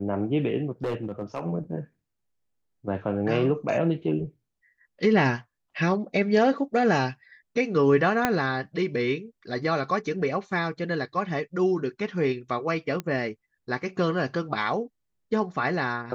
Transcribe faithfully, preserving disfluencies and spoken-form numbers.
nằm dưới biển một đêm mà còn sống hết á, mà còn ngay lúc bão nữa chứ. Ý là không, em nhớ khúc đó là cái người đó đó là đi biển là do là có chuẩn bị áo phao cho nên là có thể đu được cái thuyền và quay trở về, là cái cơn đó là cơn bão chứ không phải là